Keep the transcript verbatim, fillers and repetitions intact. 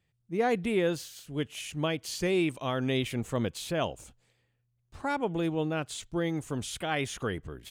The ideas which might save our nation from itself probably will not spring from skyscrapers.